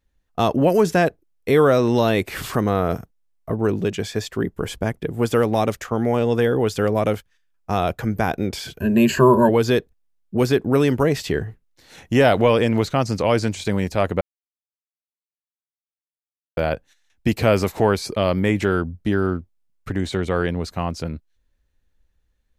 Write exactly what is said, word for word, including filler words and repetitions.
Uh, what was that era like from a, a religious history perspective? Was there a lot of turmoil there? Was there a lot of uh, combatant nature, or was it was it really embraced here? Yeah, well, in Wisconsin, it's always interesting when you talk about that because, of course, uh, major beer producers are in Wisconsin.